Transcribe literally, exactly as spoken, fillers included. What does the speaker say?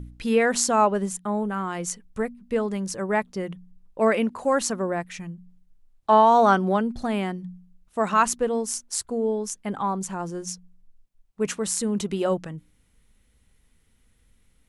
Pierre saw with his own eyes brick buildings erected or in course of erection, all on one plan, for hospitals, schools, and almshouses, which were soon to be opened.